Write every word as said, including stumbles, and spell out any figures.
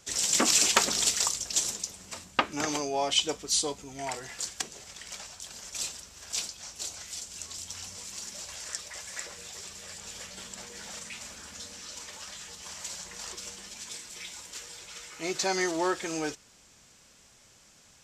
Now I'm going to wash it up with soap and water. Anytime you're working with